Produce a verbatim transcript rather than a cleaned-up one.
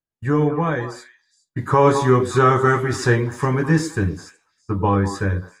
"You are wise, because you observe everything from a distance," the boy said.